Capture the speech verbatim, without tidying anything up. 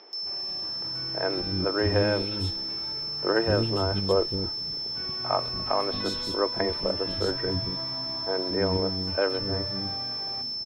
And the rehab's, the rehab's nice, but I, I, it's just real painful after surgery and dealing with everything.